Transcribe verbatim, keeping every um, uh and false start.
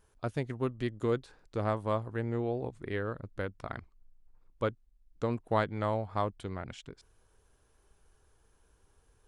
I think it would be good to have a renewal of the ear at bedtime, but don't quite know how to manage this.